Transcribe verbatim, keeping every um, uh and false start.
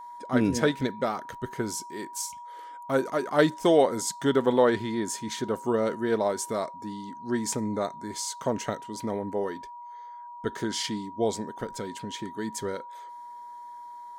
I'm yeah. taking it back because it's. I, I, I thought, as good of a lawyer he is, he should have re- realised that the reason that this contract was null and void because she wasn't the correct age when she agreed to it